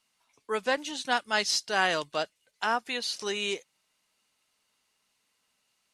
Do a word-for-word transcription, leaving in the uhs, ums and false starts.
Revenge is not my style, but obviously